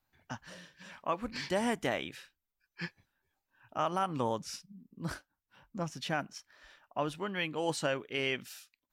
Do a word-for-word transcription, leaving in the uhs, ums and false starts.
I wouldn't dare, Dave. Our landlords, not a chance. I was wondering also if